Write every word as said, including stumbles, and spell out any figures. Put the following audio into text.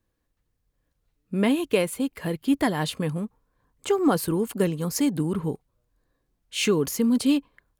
میں ایک ایسے گھر کی تلاش میں ہوں جو مصروف گلیوں سے دور ہو۔ شور سے مجھے